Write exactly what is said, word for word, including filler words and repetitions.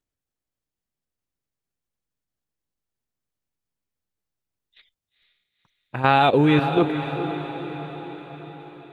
Ah, uy, eso es lo que-